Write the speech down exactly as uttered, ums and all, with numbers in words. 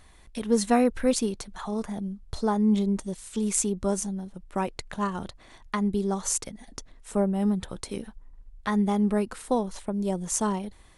It was very pretty to behold him plunge into the fleecy bosom of a bright cloud and be lost in it for a moment or two, and then break forth from the other side.